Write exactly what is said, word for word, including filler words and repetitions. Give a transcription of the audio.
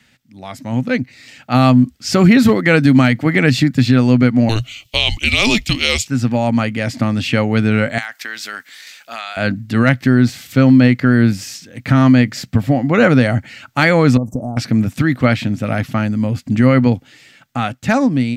Lost my whole thing. Um, so here's what we're going to do, Mike. We're going to shoot the shit a little bit more. Um, and I like to ask this of all my guests on the show, whether they're actors or uh, directors, filmmakers, comics, perform, whatever they are. I always love to ask them the three questions that I find the most enjoyable. Uh, tell me